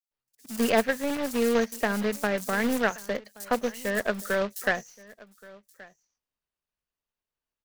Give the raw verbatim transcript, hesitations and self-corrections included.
The Evergreen Review was founded by Barney Rossett, publisher of Grove Press.